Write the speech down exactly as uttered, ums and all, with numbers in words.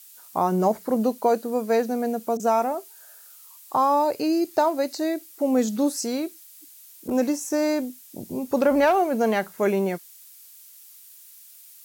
а, нов продукт, който въвеждаме на пазара. А, и там вече помежду си, нали, се подравняваме на някаква линия.